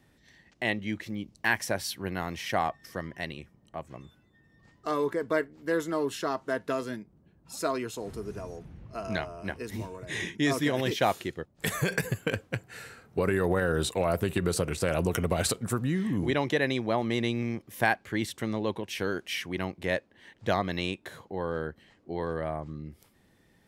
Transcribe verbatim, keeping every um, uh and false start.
and you can access Renan's shop from any of them. Oh, okay, but there's no shop that doesn't sell your soul to the devil. Uh, no, no. Is more what I mean. He is okay. the only shopkeeper. What are your wares? Oh, I think you misunderstand. I'm looking to buy something from you. We don't get any well-meaning fat priest from the local church. We don't get Dominique or or um,